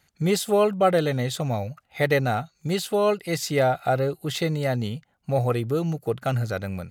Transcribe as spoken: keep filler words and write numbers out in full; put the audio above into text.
Miss world बादायलायनाय समाव हेडना miss world Asia आरो अ'सेनियानि महरैबो मुकुट गानहोजादोंमोन।